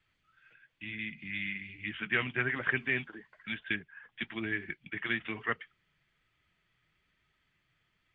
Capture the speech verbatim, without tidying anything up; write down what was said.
y, y, y efectivamente hace que la gente entre en este tipo de, de crédito rápido.